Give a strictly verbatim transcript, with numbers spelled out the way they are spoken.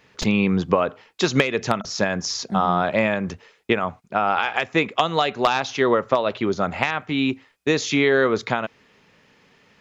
teams, but just made a ton of sense. Mm-hmm. Uh, and, you know, uh, I, I think unlike last year where it felt like he was unhappy, this year it was kind of